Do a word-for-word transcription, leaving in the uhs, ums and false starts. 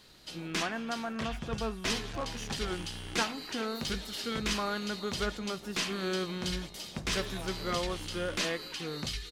Meine Namen hast du aber super gestöhnt. Danke. Findest du schön, meine Bewertung lass dich geben. Ich hab die sogar aus der Ecke.